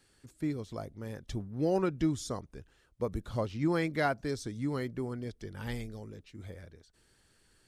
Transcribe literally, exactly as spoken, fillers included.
It feels like, man, to want to do something, but because you ain't got this or you ain't doing this, then I ain't going to let you have this.